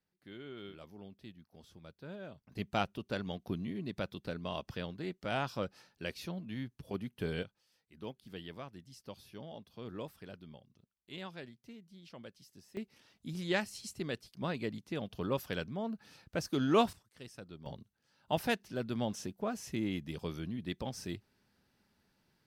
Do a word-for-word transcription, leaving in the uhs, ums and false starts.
que la volonté du consommateur n'est pas totalement connue, n'est pas totalement appréhendée par l'action du producteur. Et donc, il va y avoir des distorsions entre l'offre et la demande. Et en réalité, dit Jean-Baptiste C., il y a systématiquement égalité entre l'offre et la demande parce que l'offre crée sa demande. En fait, la demande, c'est quoi ? C'est des revenus dépensés.